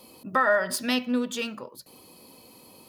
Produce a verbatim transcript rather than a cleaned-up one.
Birds make new jingles.